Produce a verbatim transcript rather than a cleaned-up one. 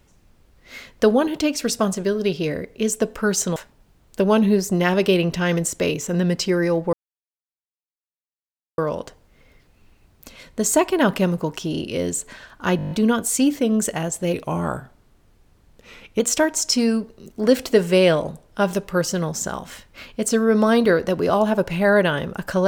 The one who takes responsibility here is the personal, the one who's navigating time and space and the material world. The second alchemical key is, I do not see things as they are. It starts to lift the veil of the personal self. It's a reminder that we all have a paradigm, a collective